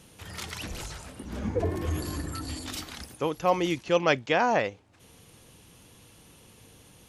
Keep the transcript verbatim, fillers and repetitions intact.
Don't tell me you killed my guy.